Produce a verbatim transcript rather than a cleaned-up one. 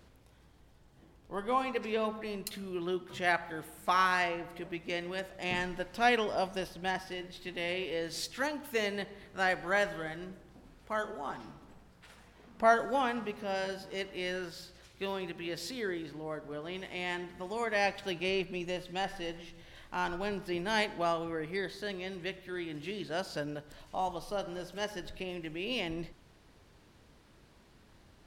We're going to be opening to Luke chapter five to begin with, and the title of this message today is Strengthen Thy Brethren, Part one. Part one because it is going to be a series, Lord willing, and the Lord actually gave me this message on Wednesday night while we were here singing Victory in Jesus, and all of a sudden this message came to me, and